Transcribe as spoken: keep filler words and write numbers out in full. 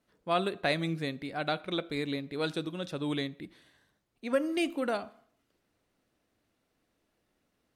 వాళ్ళు టైమింగ్స్ ఏంటి, ఆ డాక్టర్ల పేర్లు ఏంటి, వాళ్ళు చదువుకున్న చదువులు ఏంటి, ఇవన్నీ కూడా